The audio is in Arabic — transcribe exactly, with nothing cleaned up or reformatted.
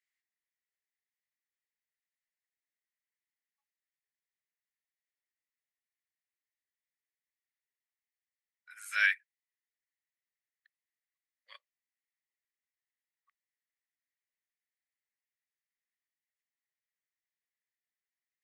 ازاي؟